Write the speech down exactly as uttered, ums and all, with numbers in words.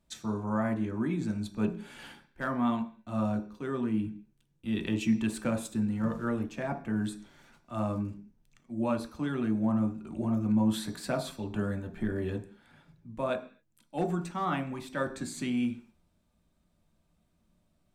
for a variety of reasons, but Paramount uh, clearly, as you discussed in the early chapters, um, was clearly one of one of the most successful during the period. But over time, we start to see